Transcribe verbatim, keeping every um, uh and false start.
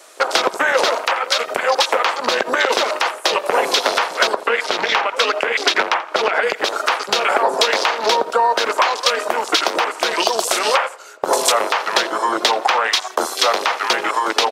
It's time to make the hood go crazy. It's time to make the hood go